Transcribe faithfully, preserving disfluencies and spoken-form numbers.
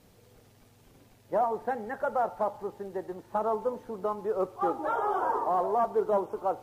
Yahu sen ne kadar tatlısın dedim, sarıldım şuradan bir öptüm. Allah bir gavsı karşı.